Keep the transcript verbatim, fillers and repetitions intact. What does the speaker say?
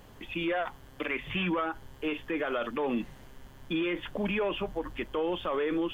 policía reciba este galardón. Y es curioso porque todos sabemos